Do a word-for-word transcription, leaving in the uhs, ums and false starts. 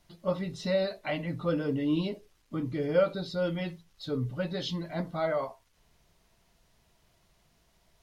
Offiziell eine Kolonie und gehörte somit zum britischen Empire.